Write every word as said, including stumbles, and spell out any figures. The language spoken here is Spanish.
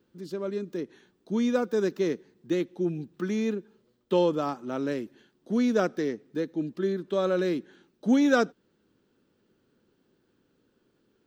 dice Valiente, cuídate de qué, de cumplir toda la ley. Cuídate de cumplir toda la ley. Cuídate.